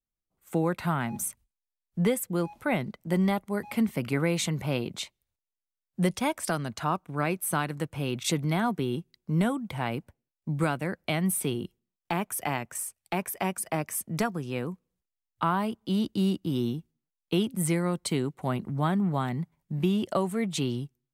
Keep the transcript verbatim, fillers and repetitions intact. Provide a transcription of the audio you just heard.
four times. This will print the network configuration page. The text on the top right side of the page should now be node type, brother N C, X X, X X X W, I E E E, eight oh two dot one one B over G,